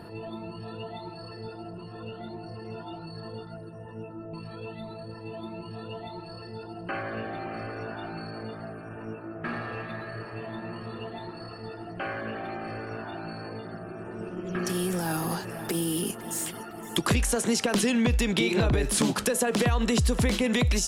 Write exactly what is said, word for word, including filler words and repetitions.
D-Lo Beats. Du kriegst das nicht ganz hin mit dem Gegnerbezug. Deshalb wär, um dich zu ficken, wirklich